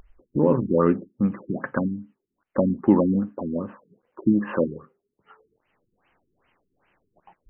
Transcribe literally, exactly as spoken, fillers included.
He was buried in Waktam Tanpuran Palace, Thrissur.